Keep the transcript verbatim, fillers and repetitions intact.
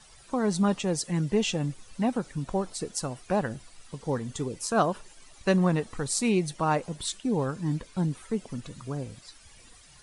forasmuch as ambition never comports itself better, according to itself, than when it proceeds by obscure and unfrequented ways.